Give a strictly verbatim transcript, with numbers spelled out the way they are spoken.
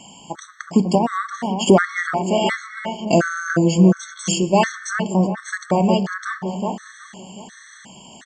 beaucoup de temps, je dois faire, euh, je me cheval, pas mal de temps.